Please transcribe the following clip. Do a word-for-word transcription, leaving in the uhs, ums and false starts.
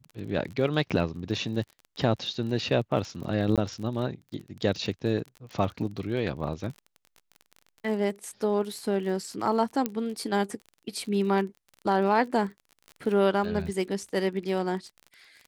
Ya, görmek lazım. Bir de şimdi kağıt üstünde şey yaparsın, ayarlarsın ama ge- gerçekte farklı duruyor ya bazen. Evet, doğru söylüyorsun. Allah'tan bunun için artık iç mimarlar var da programla Evet. bize gösterebiliyorlar.